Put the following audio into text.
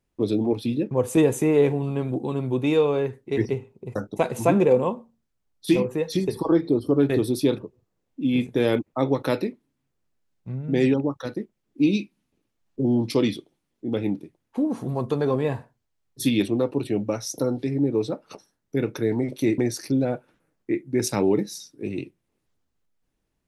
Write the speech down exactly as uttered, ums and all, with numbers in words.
¿Conoces morcilla? Morcilla, sí, es un, embu- un embutido, es, es- Es- es- es Exacto. sa- es Ujú. sangre, ¿o no? ¿La Sí, morcilla? sí, es Sí, correcto, es correcto, eso sí, es cierto. sí, Y sí. te dan aguacate, Mm. medio aguacate y un chorizo, imagínate. Uf, un montón de comida. Sí, es una porción bastante generosa, pero créeme que mezcla eh, de sabores. eh,